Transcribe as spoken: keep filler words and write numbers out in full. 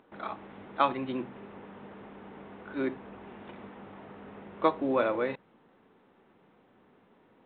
เอาจริงๆคือก็กลัวแหละเว้ย